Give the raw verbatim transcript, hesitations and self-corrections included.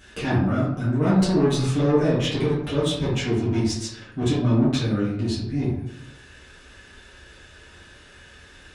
camera and ran towards the floor edge to get a close picture of the beasts which had momentarily disappeared.